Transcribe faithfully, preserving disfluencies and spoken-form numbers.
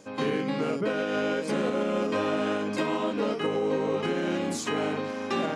In the better land on the golden strand,